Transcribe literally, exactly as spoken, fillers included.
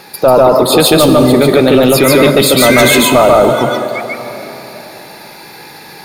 Stato sia sulla musica che nell'azione dei personaggi sul palco.